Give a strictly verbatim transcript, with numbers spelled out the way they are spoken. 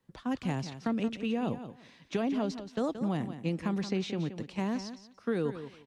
podcast from H B O. Join host Philip Nguyen in conversation with the cast, crew,